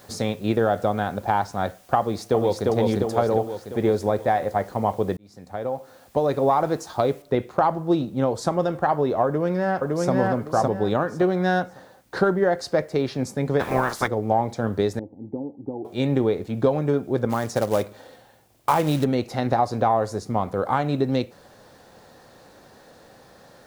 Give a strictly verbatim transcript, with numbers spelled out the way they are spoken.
Saint either. I've done that in the past, and I probably still probably will still continue will, to title will, still videos will, like that if I come up with a decent title. But like a lot of it's hype. They probably, you know, some of them probably are doing that. Are doing some that. of them probably aren't doing that. Curb your expectations. Think of it more as like a long-term business, and don't go into it. If you go into it with the mindset of like, I need to make ten thousand dollars this month, or I need to make